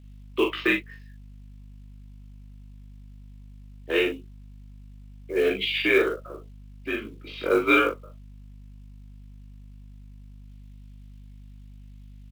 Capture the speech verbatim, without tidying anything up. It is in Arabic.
توب ستة الشارع تلبس أزرق